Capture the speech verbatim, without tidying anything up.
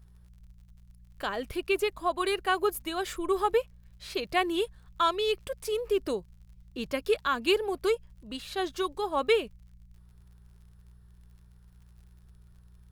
কাল থেকে যে খবরের কাগজ দেওয়া শুরু হবে সেটা নিয়ে আমি একটু চিন্তিত। এটা কি আগের মতোই বিশ্বাসযোগ্য হবে?